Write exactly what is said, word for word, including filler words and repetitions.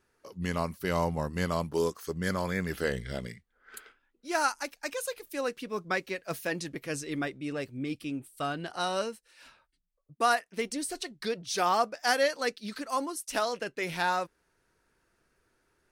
Men on Film or Men on Books or Men on anything, honey. Yeah, I, I guess I could feel like people might get offended because it might be like making fun of, but they do such a good job at it. Like you could almost tell that they have